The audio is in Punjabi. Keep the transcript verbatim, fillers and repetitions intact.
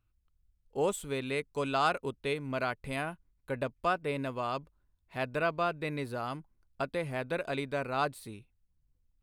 ਉਸ ਵੇਲੇ ਕੋਲਾਰ ਉੱਤੇ ਮਰਾਠਿਆਂ, ਕੱਡਪਾ ਦੇ ਨਵਾਬ, ਹੈਦਰਾਬਾਦ ਦੇ ਨਿਜ਼ਾਮ ਅਤੇ ਹੈਦਰ ਅਲੀ ਦਾ ਰਾਜ ਸੀ।